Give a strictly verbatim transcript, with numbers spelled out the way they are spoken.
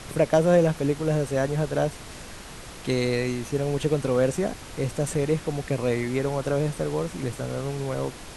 fracasos de las películas de hace años atrás que hicieron mucha controversia, estas series como que revivieron otra vez Star Wars y le están dando un nuevo